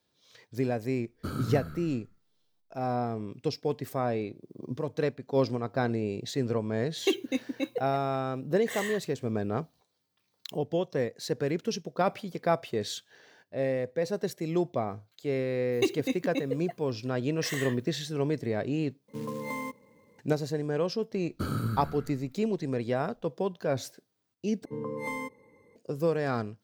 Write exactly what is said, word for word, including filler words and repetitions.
Δηλαδή, γιατί α, το Spotify προτρέπει κόσμο να κάνει συνδρομές. α, δεν έχει καμία σχέση με μένα. Οπότε, σε περίπτωση που κάποιοι και κάποιες ε, πέσατε στη λούπα και σκεφτήκατε μήπως να γίνω συνδρομητής ή συνδρομήτρια, ή να σας ενημερώσω ότι από τη δική μου τη μεριά το podcast ήταν δωρεάν.